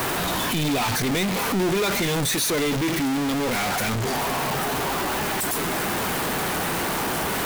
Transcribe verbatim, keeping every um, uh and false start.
In lacrime urla che non si sarebbe più innamorata.